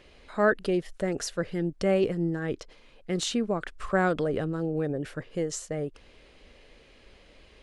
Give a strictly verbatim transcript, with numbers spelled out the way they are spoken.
Her heart gave thanks for him day and night, and she walked proudly among women for his sake.